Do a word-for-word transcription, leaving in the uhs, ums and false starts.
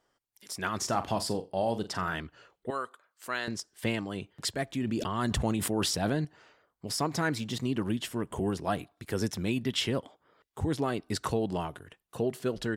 It's nonstop hustle all the time. Work, friends, family, expect you to be on twenty-four seven. Well, sometimes you just need to reach for a Coors Light because it's made to chill. Coors Light is cold lagered, cold filtered,